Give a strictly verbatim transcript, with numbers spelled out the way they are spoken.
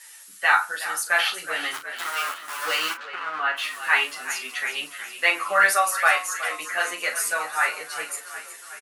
that person, especially women, way too much high intensity training, then cortisol spikes, and because it gets so high, it takes